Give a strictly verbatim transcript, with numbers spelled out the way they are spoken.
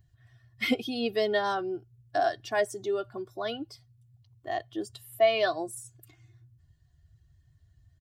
He even um, uh, tries to do a complaint that just fails.